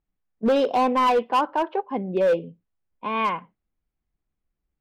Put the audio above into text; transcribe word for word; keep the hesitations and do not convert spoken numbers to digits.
đê en a có cấu trúc hình gì? A.